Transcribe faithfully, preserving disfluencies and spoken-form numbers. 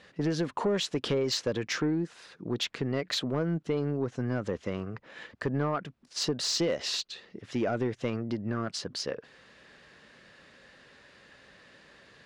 It is of course the case that a truth which connects one thing with another thing could not subsist if the other thing did not subsist.